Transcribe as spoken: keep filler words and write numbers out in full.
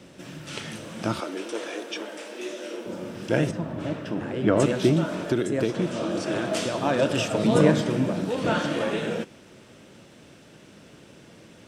Den kann ich nicht heute schon. Nein, nicht schon. Ja, das Ding, der Deckel. Ah ja, das ist vorbei. Die erste Stunde.